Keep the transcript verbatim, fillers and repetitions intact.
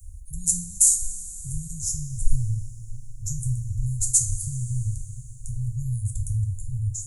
It was in which another show of hangar, driven at the branches of a keen wind, that we arrived at the little college.